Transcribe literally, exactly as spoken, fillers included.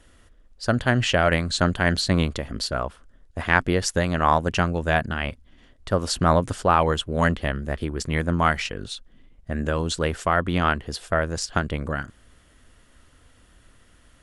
sometimes shouting, sometimes singing to himself, the happiest thing in all the jungle that night, till the smell of the flowers warned him that he was near the marshes, and those lay far beyond his farthest hunting ground.